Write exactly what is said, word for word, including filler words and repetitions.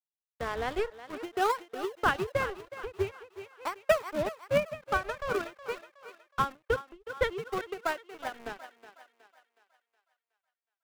দালালের খুঁজে দেওয়া এই বাড়িটার মধ্যে একটা হোম থিয়েটার বানানো রয়েছে, আমি তো বিশ্বাসই করতে পারছিলাম না।